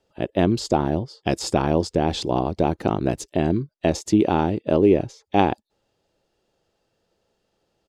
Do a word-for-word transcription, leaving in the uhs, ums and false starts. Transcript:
at mstiles at stiles dash law dot com. That's M S T I L E S at